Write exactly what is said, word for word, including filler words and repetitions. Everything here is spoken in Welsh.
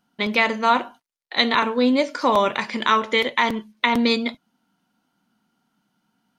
yn gerddor, yn arweinydd côr ac yn awdur emyn operâu.